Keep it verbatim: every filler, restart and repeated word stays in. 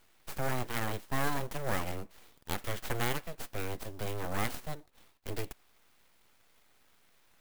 throwing Barry far into Rome after his traumatic experience of being arrested and detained.